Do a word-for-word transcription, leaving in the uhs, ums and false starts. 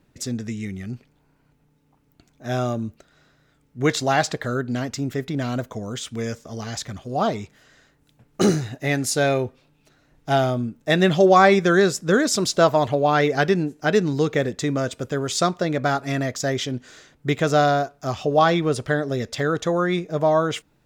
into the Union, um, which last occurred in nineteen fifty-nine, of course, with Alaska and Hawaii. And so, um, and then Hawaii, there is, there is some stuff on Hawaii. I didn't, I didn't look at it too much, but there was something about annexation because, uh, uh Hawaii was apparently a territory of ours